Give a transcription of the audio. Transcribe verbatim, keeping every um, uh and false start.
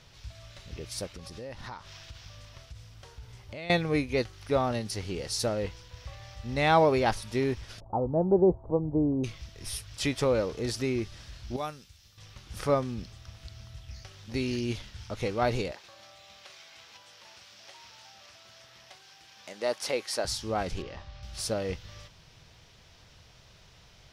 We get sucked into there. Ha! And we get gone into here. So now what we have to do, I remember this from the tutorial, is the one from the, okay, right here. And that takes us right here. So